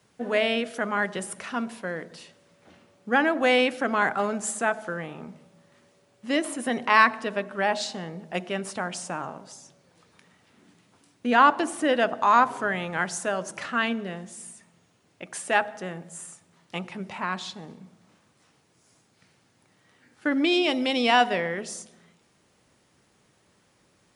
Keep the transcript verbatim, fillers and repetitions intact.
away from our discomfort. Run away from our own suffering. This is an act of aggression against ourselves. The opposite of offering ourselves kindness, acceptance, and compassion. For me and many others,